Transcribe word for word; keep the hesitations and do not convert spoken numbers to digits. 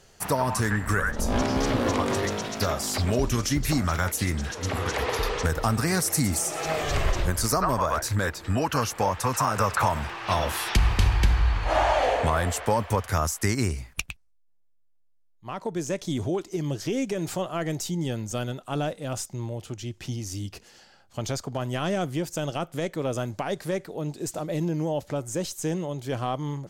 Starting Grid, das MotoGP-Magazin mit Andreas Thies in Zusammenarbeit mit motorsport total Punkt com auf meinsportpodcast punkt de. Marco Bezzecchi holt im Regen von Argentinien seinen allerersten MotoGP-Sieg. Francesco Bagnaia wirft sein Rad weg oder sein Bike weg und ist am Ende nur auf Platz sechzehn und wir haben